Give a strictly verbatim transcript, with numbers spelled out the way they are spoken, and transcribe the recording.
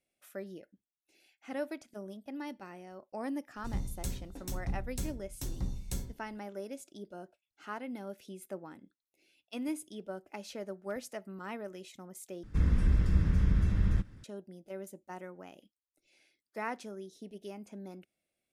for you. Head over to the link in my bio or in the comment section from wherever you're listening to find my latest ebook, How to Know If He's the One. In this ebook, I share the worst of my relational mistakes. Showed me there was a better way. Gradually, he began to mend